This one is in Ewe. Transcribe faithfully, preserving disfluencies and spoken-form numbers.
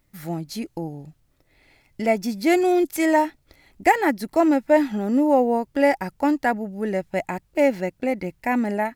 vɔ̃ dzi o. Le dzidzenu ŋuti la, Ghana dukɔme ƒe hlɔ̃nuwɔwɔ kple akɔntabubu le ƒe akpe eve kple ɖeka me la